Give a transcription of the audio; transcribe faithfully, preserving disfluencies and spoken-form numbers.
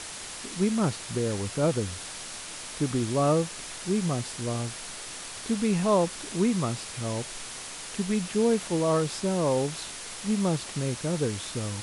we must bear with others. To be loved, we must love. To be helped, we must help. To be joyful ourselves, we must make others so.